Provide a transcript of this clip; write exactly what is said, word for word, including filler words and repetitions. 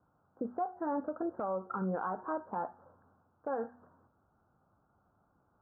To set parental controls on your iPod Touch, first,